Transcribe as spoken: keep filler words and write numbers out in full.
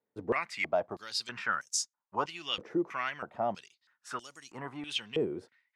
is brought to you by Progressive Insurance. Whether you love true crime or comedy, celebrity interviews or news,